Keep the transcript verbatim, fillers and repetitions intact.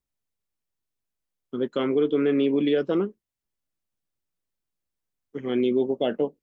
अब एक काम करो, तुमने नींबू लिया था ना, हाँ नींबू को काटो।